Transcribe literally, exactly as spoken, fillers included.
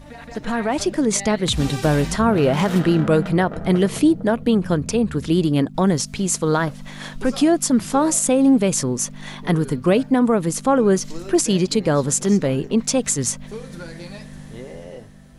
The piratical establishment of Barataria having been broken up, and Lafitte, not being content with leading an honest, peaceful life, procured some fast-sailing vessels, and with a great number of his followers proceeded to Galveston Bay in Texas.